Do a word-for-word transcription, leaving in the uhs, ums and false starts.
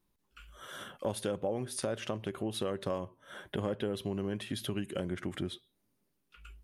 Aus der Erbauungszeit stammt der große Altar, der heute als Monument historique eingestuft ist.